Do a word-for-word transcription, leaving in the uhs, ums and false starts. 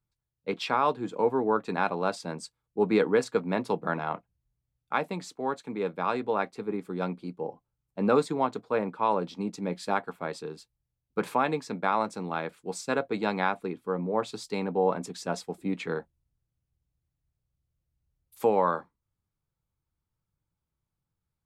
A child who's overworked in adolescence will be at risk of mental burnout. I think sports can be a valuable activity for young people, and those who want to play in college need to make sacrifices, but finding some balance in life will set up a young athlete for a more sustainable and successful future. four.